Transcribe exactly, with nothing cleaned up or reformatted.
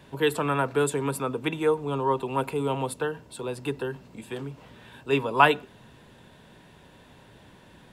Okay, it's turning on that bell so you miss another video. We on the road to one K. We almost there. So let's get there. You feel me? Leave a like.